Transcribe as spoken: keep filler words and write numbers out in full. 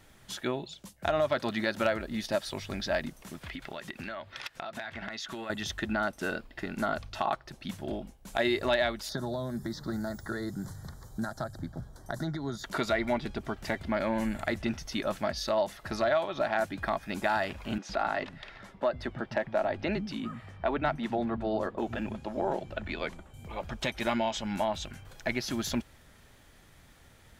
skills. I don't know if I told you guys, but I would, used to have social anxiety with people I didn't know. Uh, back in high school, I just could not uh, could not talk to people. I like I would sit alone basically in ninth grade and not talk to people. I think it was because I wanted to protect my own identity of myself, because I was a happy, confident guy inside. But to protect that identity, I would not be vulnerable or open with the world. I'd be like, oh, protected, I'm awesome, I'm awesome. I guess it was some